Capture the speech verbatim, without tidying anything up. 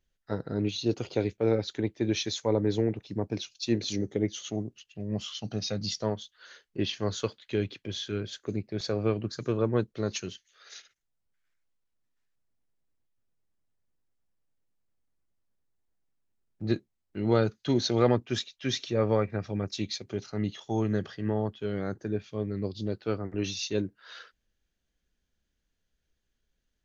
Un, un utilisateur qui n'arrive pas à se connecter de chez soi à la maison, donc il m'appelle sur Teams, si je me connecte sur son, sur son, sur son P C à distance et je fais en sorte que, qu'il peut se, se connecter au serveur. Donc ça peut vraiment être plein de choses. De- ouais, tout, c'est vraiment tout ce qui, tout ce qui a à voir avec l'informatique. Ça peut être un micro, une imprimante, euh, un téléphone, un ordinateur, un logiciel.